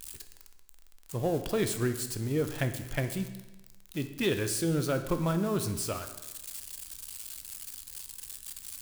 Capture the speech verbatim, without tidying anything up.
The whole place reeks to me of hanky-panky. It did as soon as I put my nose inside.